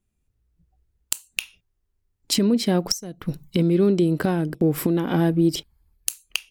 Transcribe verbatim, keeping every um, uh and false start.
Kimu kyakusatu emirundi nkaaga ofuna abiri.